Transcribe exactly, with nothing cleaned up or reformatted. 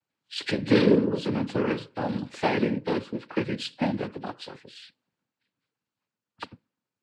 Spectators and observers are fighting both with critics and at the box office.